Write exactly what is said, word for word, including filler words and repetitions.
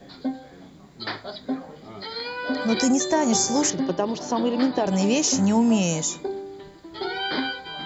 Но ты не станешь слушать, потому что самые элементарные вещи не умеешь.